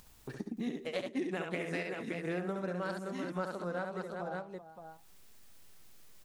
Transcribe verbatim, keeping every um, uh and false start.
No puede ser, no puede ser un nombre más, nombre más honorable, honorable, pa.